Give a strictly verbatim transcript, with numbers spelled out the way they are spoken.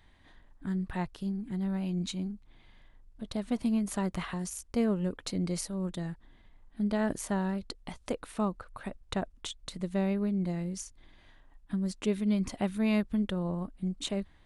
unpacking and arranging, but everything inside the house still looked in disorder, and outside a thick fog crept up to the very windows and was driven into every open door and choked